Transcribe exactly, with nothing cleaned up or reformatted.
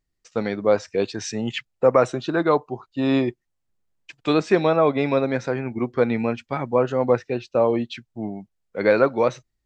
também do basquete, assim, e, tipo, tá bastante legal, porque tipo, toda semana alguém manda mensagem no grupo animando, tipo, ah, bora jogar um basquete e tal, e tipo, a galera gosta.